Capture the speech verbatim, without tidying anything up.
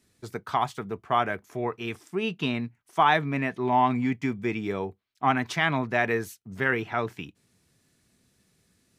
is the cost of the product for a freaking five minute long YouTube video on a channel that is very healthy.